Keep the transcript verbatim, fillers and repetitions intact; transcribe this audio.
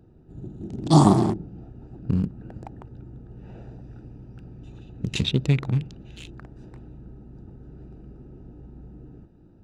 うん消していたいかい。